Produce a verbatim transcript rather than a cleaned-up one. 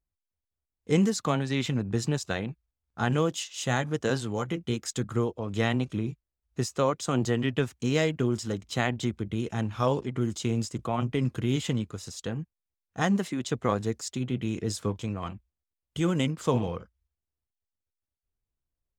In this conversation with Business Line, Anuj shared with us what it takes to grow organically, his thoughts on generative A I tools like ChatGPT and how it will change the content creation ecosystem, and the future projects T T D is working on. Tune in for more.